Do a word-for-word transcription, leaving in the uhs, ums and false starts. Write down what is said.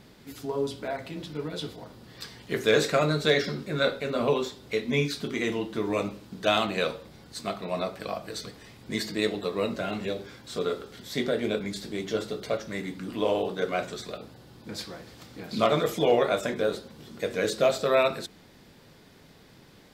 It flows back into the reservoir. If there's condensation in the, in the hose, it needs to be able to run downhill. It's not going to run uphill, obviously. It needs to be able to run downhill, so the C PAD unit needs to be just a touch maybe below the mattress level. That's right, yes. Not on the floor. I think there's, if there's dust around, it's